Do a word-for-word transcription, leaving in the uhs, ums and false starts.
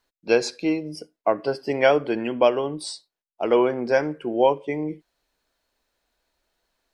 These kids are testing out the new balloons, allowing them to walking